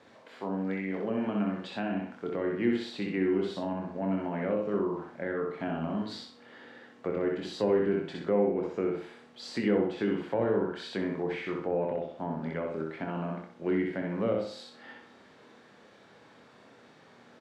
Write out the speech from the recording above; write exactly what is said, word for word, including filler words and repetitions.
from the aluminum tank that I used to use on one of my other air cannons, but I decided to go with the C O two fire extinguisher bottle on the other cannon, leaving this.